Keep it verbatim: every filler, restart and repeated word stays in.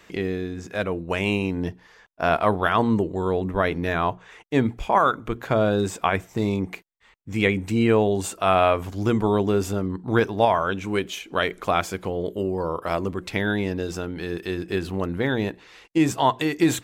is at a wane uh, around the world right now, in part because I think the ideals of liberalism writ large, which, right, classical or uh, libertarianism is, is, is one variant, is on, is